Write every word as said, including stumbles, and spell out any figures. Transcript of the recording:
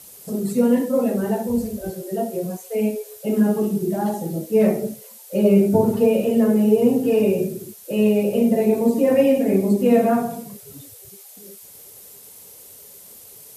soluciona el problema de la concentración de la tierra esté en una política de acceso a tierra. Eh, porque en la medida en que eh, entreguemos tierra y entreguemos tierra,